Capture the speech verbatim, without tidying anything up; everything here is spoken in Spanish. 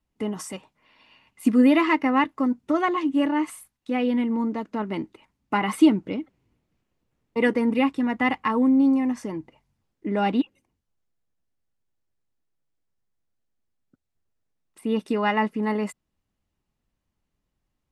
de, no sé, si pudieras acabar con todas las guerras que hay en el mundo actualmente, para siempre, pero tendrías que matar a un niño inocente, ¿lo harías? Sí, es que igual al final es,